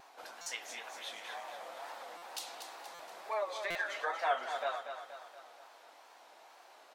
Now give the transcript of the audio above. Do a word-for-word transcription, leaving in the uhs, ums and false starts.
to the same sealing procedure? Well, the standard scrub time is about